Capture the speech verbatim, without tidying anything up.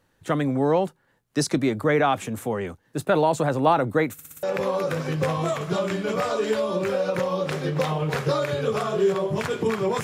drumming world, this could be a great option for you. This pedal also has a lot of great